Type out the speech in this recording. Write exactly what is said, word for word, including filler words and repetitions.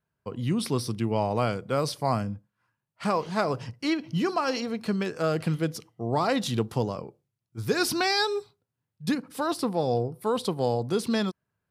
useless to do all that. That's fine. Hell, hell, even, you might even commit, uh, convince Raiji to pull out. This man, dude. First of all, first of all, this man is